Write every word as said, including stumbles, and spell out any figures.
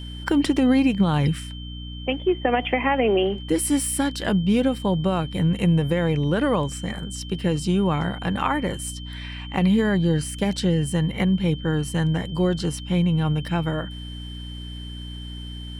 Welcome to the Reading Life. Thank you so much for having me. This is such a beautiful book in, in the very literal sense because you are an artist. And here are your sketches and end papers and that gorgeous painting on the cover.